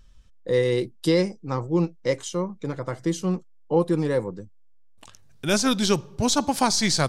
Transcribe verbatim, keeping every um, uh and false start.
ε, και να βγουν έξω και να κατακτήσουν ό,τι ονειρεύονται. Να σε ρωτήσω, πώς αποφασίσατε